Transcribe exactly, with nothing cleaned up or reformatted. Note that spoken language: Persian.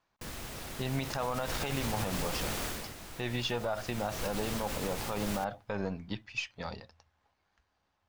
این می‌تواند خیلی مهم باشد، به‌ویژه وقتی مسئله موقعیت‌های مرگ و زندگی پیش می‌آید.